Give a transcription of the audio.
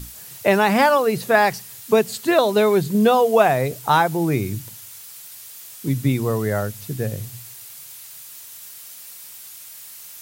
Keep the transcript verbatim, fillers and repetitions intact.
And I had all these facts, but still there was no way I believed we'd be where we are today.